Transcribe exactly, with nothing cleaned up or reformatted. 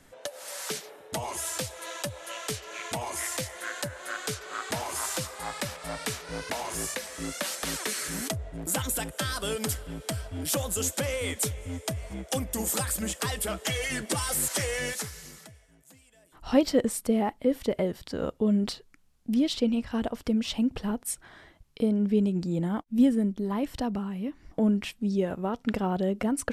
Samstagabend, schon so spät. Und du fragst mich, Alter, ey, was geht? Heute ist der elfter elfter und wir stehen hier gerade auf dem Schenkplatz in Venigena. Wir sind live dabei und wir warten gerade ganz gespannt